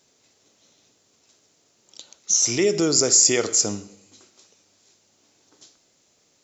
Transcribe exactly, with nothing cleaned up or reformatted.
следуя за сердцем